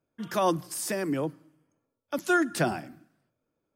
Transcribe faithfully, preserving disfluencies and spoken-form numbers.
called Samuel a third time.